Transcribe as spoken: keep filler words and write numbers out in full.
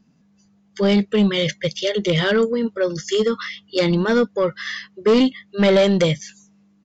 Fue el primer especial de Halloween producido y animado por Bill Melendez.